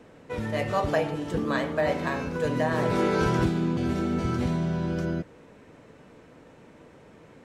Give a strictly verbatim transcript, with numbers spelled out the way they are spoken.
แต่ก็ไปถึงจุดหมายปลายทางจนได้